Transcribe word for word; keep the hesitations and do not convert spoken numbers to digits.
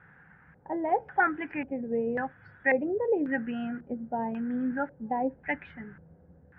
A less complicated way of spreading the laser beam is by means of diffraction.